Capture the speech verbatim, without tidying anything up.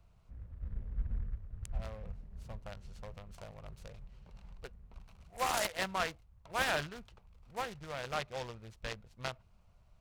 I know sometimes it's hard to understand what I'm saying. But why am I... Why I look... Why do I like all of these papers? Man,